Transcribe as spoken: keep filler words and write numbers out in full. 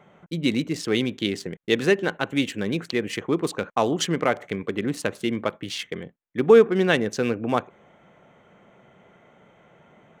и делитесь своими кейсами. Я обязательно отвечу на них в следующих выпусках, а лучшими практиками поделюсь со всеми подписчиками. Любое упоминание ценных бумаг